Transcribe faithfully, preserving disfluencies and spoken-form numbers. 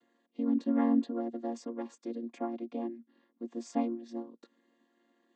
He went around to where the vessel rested and tried again, with the same result.